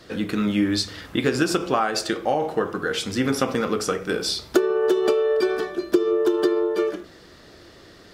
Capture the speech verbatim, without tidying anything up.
that you can use, because this applies to all chord progressions, even something that looks like this.